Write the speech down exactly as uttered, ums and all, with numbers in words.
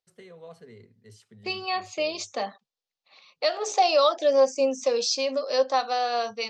Gostei, eu gosto de desse tipo de Sim, de série. assista. Eu não sei outras, assim, do seu estilo, eu estava vendo